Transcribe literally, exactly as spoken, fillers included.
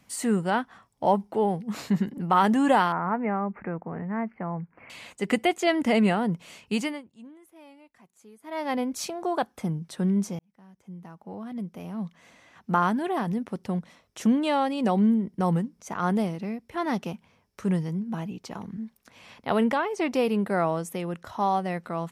수가 없고 마누라 하며 부르곤 하죠. 이제 그때쯤 되면 이제는 인생을 같이 살아가는 친구 같은 존재가 된다고 하는데요. 마누라는 보통 중년이 넘, 넘은 아내를 편하게 부르는 말이죠. Now, when guys are dating girls, they would call their girlfriend